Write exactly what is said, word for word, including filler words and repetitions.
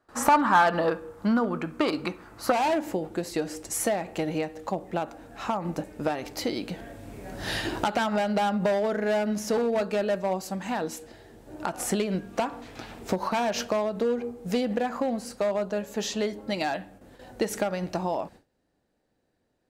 Stann här nu, Nordbygg, så är fokus just säkerhet kopplat handverktyg. Att använda en borr, en såg eller vad som helst. Att slinta, få skärskador, vibrationsskador, förslitningar. Det ska vi inte ha.